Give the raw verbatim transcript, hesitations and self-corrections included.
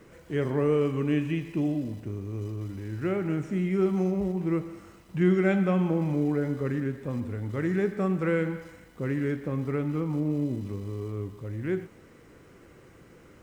Et revenez-y toutes, les jeunes filles moudres, du grain dans mon moulin, car il est en train, car il est en train, car il est en train de moudre, car il est